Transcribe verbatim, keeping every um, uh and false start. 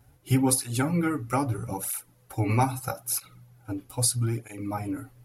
He was the younger brother of Phommathat and possibly a miner.